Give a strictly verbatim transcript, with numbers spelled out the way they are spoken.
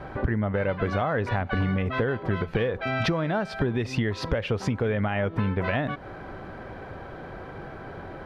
Primavera Bazaar is happening May third through the fifth. Join us for this year's special Cinco de Mayo themed event.